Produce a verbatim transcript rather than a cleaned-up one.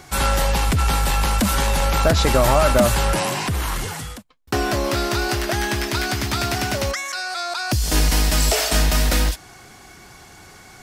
That shit go hard though.